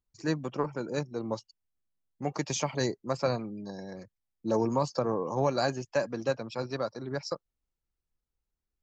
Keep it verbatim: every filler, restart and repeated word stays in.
سليف بتروح للايه للماستر. ممكن تشرح لي مثلا آه، لو الماستر هو اللي عايز يستقبل داتا مش عايز يبعت، ايه اللي بيحصل؟